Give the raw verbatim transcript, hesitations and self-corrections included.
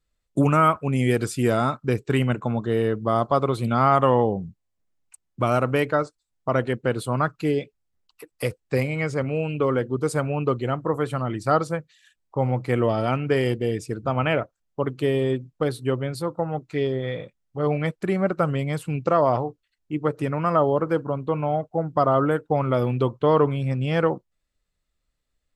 una universidad de streamer, como que va a patrocinar o va a dar becas para que personas que que estén en ese mundo, les guste ese mundo, quieran profesionalizarse, como que lo hagan de, de cierta manera. Porque pues yo pienso como que pues, un streamer también es un trabajo y pues tiene una labor de pronto no comparable con la de un doctor, un ingeniero